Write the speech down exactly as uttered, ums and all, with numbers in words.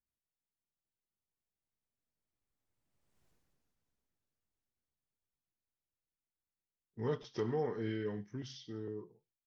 Ouais, totalement. Et en plus, euh,